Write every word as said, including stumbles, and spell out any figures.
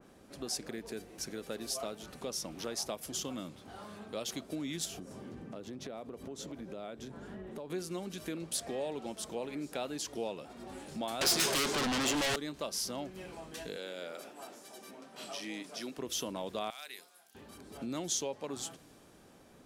Da Secretaria de Estado de Educação, já está funcionando. Eu acho que com isso a gente abre a possibilidade, talvez não de ter um psicólogo, uma psicóloga em cada escola, mas de ter pelo menos uma orientação é, de, de um profissional da área, não só para os